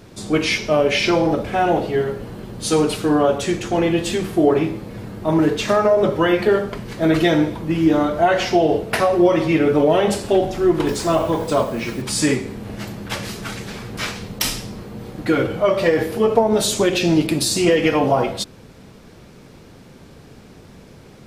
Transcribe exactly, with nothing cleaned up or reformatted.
which uh, show on the panel here. So it's for uh, two twenty to two forty. I'm going to turn on the breaker, and again, the uh, actual hot water heater, the line's pulled through, but it's not hooked up, as you can see. Good. Okay, flip on the switch, and you can see I get a light.